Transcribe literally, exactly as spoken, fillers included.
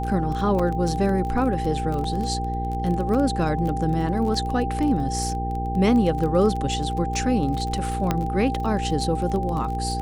Colonel Howard was very proud of his roses, and the rose garden of the manor was quite famous. Many of the rose bushes were trained to form great arches over the walks.